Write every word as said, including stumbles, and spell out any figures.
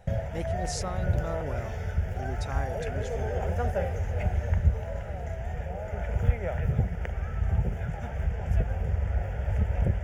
Making a sign to Manuel, he retired to his room.